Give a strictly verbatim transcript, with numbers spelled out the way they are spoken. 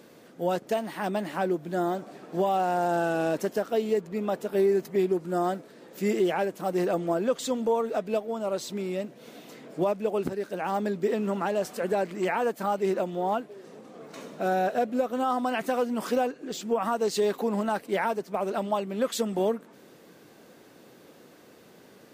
وتنحى منحى لبنان وتتقيد بما تقيدت به لبنان في إعادة هذه الأموال. لوكسمبورغ أبلغونا رسميا وأبلغوا الفريق العامل بأنهم على استعداد لإعادة هذه الأموال. أبلغناهم، أنا أعتقد أنه خلال الأسبوع هذا سيكون هناك إعادة بعض الأموال من لوكسمبورغ